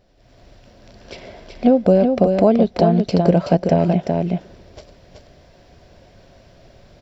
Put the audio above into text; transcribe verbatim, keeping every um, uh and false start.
любэ по полю танки грохотали